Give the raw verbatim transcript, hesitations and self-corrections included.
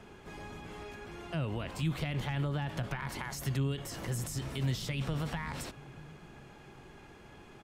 Oh, what? You can't handle that? The bat has to do it because it's in the shape of a bat?